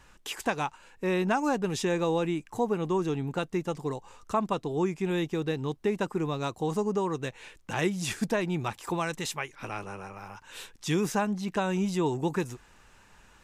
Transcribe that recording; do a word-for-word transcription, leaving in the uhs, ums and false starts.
菊田が、えー、名古屋での試合が終わり神戸の道場に向かっていたところ、寒波と大雪の影響で乗っていた車が高速道路で大渋滞に巻き込まれてしまい、あららららじゅうさんじかん以上動けず